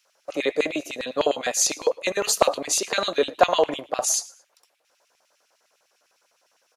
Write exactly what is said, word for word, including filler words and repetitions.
reperiti nel Nuovo Messico e nello stato messicano del Tamaulipas.